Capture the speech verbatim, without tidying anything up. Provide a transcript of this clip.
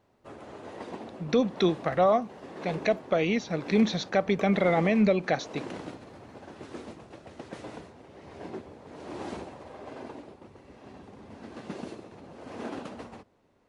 Dubto, però, que en cap país el crim s'escapi tan rarament del càstig.